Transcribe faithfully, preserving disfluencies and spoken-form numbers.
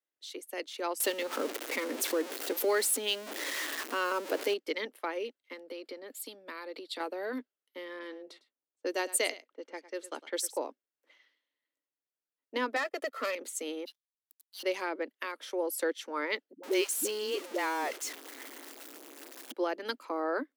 She said she also knew her parents were divorcing, um, but they didn't fight, and they didn't seem mad at each other, and so that's it. Detectives left her school. Now, back at the crime scene, they have an actual search warrant. They see that blood in the car,